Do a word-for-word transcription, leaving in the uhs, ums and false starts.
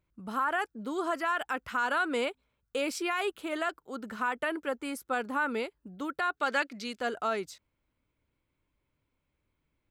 भारत दू हजार अठारह मे एशियाई खेलक उद्घाटन प्रतिस्पर्धामे दूटा पदक जीतल अछि।